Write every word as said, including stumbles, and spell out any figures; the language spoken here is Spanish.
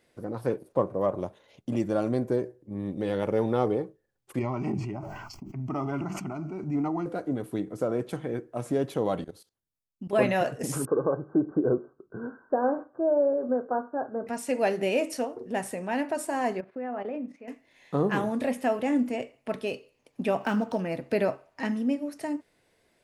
ganas de- por probarla. Y literalmente mm, me agarré un ave, fui a Valencia, probé el restaurante, di una vuelta y me fui. O sea, de hecho, he- así he hecho varios. Por, Bueno, por probar sitios. ¿sabes qué me pasa? Me pasa igual. De hecho, la semana pasada yo fui a Valencia a Ah, un restaurante porque yo amo comer, pero a mí me gustan